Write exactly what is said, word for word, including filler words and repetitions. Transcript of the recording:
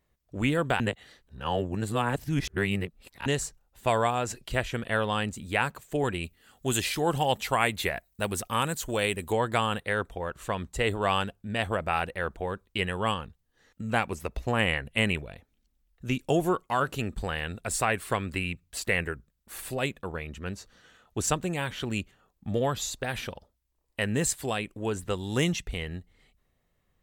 We are back. No, this Faraz Keshem Airlines Yak forty was a short-haul tri-jet that was on its way to Gorgan Airport from Tehran Mehrabad Airport in Iran. That was the plan, anyway. The overarching plan, aside from the standard flight arrangements, was something actually more special. And this flight was the linchpin